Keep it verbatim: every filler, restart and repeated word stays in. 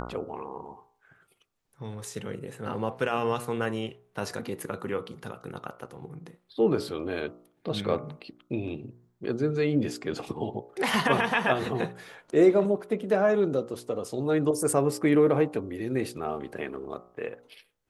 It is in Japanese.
ちゃおうかな。面白いですね。アマプラはそんなに確か月額料金高くなかったと思うんで。そうですよね。確か、うん、うん、いや全然いいんですけど、まあ、あの映画目的で入るんだとしたらそんなにどうせサブスクいろいろ入っても見れねえしなみたいなのがあって、